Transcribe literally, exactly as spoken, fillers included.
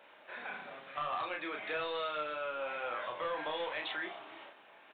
Uh, I'm going to do a Della, a barrel bowl entry.